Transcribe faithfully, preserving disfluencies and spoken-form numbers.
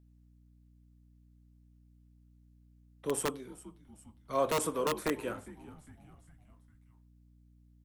تقصد اه تقصد عروض فيك يعني.